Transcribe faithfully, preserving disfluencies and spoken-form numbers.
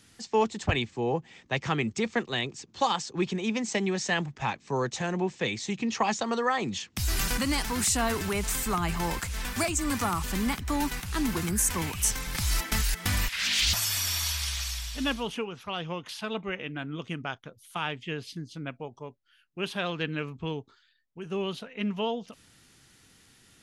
four to twenty-four. They come in different lengths. Plus, we can even send you a sample pack for a returnable fee so you can try some of the range. The Netball Show with Flyhawk, raising the bar for netball and women's sport. The Netball Show with Flyhawk, celebrating and looking back at five years since the Netball Cup was held in Liverpool with those involved.